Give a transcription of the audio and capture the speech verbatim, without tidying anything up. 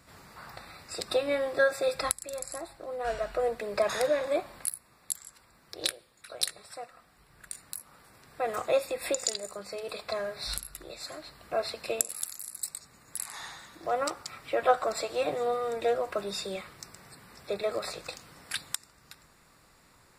Si tienen dos de estas piezas, una la pueden pintar de verde y pueden hacerlo. Bueno, es difícil de conseguir estas piezas, así que bueno, yo las conseguí en un Lego Policía de Lego City.